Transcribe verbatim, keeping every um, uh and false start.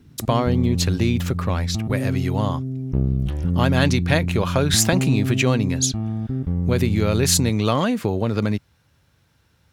inspiring you to lead for Christ wherever you are. I'm Andy Peck, your host, thanking you for joining us. Whether you are listening live or one of the many